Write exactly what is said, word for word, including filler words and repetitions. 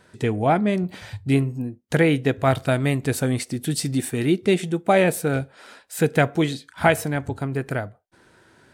de oameni din trei departamente sau instituții diferite și după aia să, să te apuci, hai să ne apucăm de treabă.